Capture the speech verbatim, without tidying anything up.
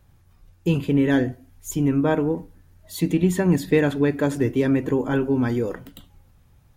En general, sin embargo, se utilizan esferas huecas de diámetro algo mayor.